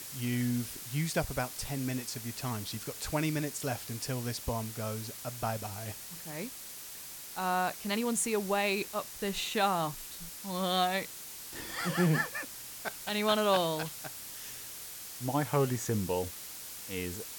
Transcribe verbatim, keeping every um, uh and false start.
You've used up about ten minutes of your time, so you've got twenty minutes left until this bomb goes a bye-bye. Okay. Uh, can anyone see a way up this shaft? Right. Anyone at all? My holy symbol is